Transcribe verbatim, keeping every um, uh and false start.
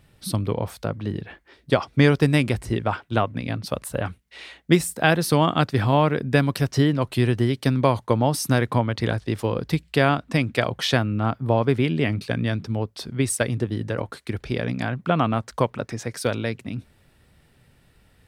som då ofta blir ja, mer åt den negativa laddningen så att säga. Visst är det så att vi har demokratin och juridiken bakom oss när det kommer till att vi får tycka, tänka och känna vad vi vill egentligen gentemot vissa individer och grupperingar, bland annat kopplat till sexuell läggning.